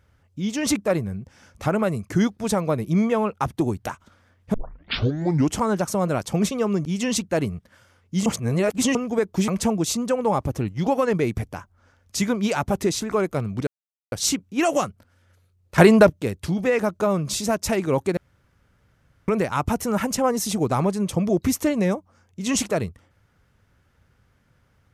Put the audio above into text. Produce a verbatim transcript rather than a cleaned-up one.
이준식 딸이는 다름 아닌 교육부 장관의 임명을 앞두고 있다. 정문 요청안을 작성하느라 정신이 없는 이준식 딸인 이준식은 천구백구십 양천구 신정동 아파트를 육억 원에 매입했다. 지금 이 아파트의 실거래가는 무려 십일억 원! 달인답게 두 배에 가까운 시사 차익을 얻게 된. 그런데 아파트는 한 채만 있으시고 나머지는 전부 오피스텔이네요. 이준식 딸인